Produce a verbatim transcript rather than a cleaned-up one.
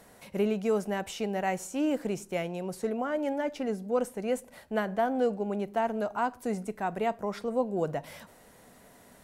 Религиозные общины России, христиане и мусульмане, начали сбор средств на данную гуманитарную акцию с декабря прошлого года.